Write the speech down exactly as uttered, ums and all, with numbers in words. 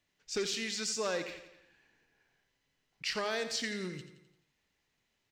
So she's just like trying to